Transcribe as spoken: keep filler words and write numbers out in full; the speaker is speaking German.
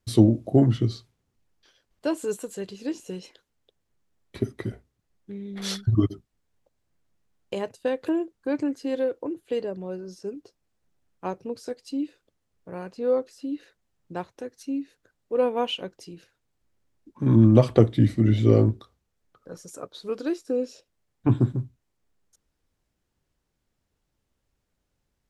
So komisch ist. Das ist tatsächlich richtig. Okay, okay. Mm, Gut. Erdferkel, Gürteltiere und Fledermäuse sind atmungsaktiv, radioaktiv, nachtaktiv oder waschaktiv. Hm, nachtaktiv, würde ich sagen. Das ist absolut richtig.